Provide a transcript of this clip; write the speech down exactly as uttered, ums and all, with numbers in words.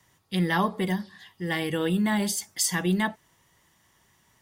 En la ópera, la heroína es Sabina Palacio.